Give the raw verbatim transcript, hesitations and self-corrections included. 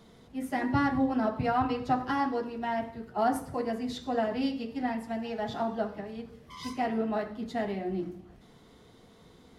Hiszen pár hónapja még csak álmodni mertük azt, hogy az iskola régi kilencven éves ablakait sikerül majd kicserélni.